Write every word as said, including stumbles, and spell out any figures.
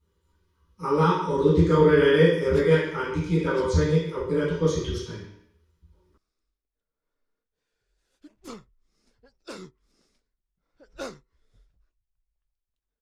Hala, ordutik aurrera ere erregeak antiki eta gotzainek aukeratuko zituzten.